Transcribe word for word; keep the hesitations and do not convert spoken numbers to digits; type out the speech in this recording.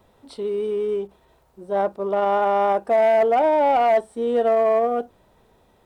Заплакала сирот.